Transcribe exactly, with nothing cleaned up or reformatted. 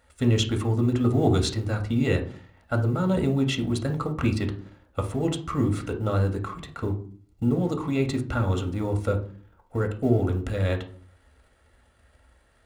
finished before the middle of August in that year, and the manner in which it was then completed affords proof that neither the critical nor the creative powers of the author were at all impaired.